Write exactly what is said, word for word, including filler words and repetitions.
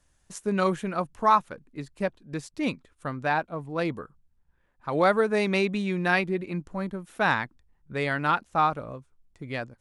The notion of profit is kept distinct from that of labor. However they may be united in point of fact, they are not thought of together.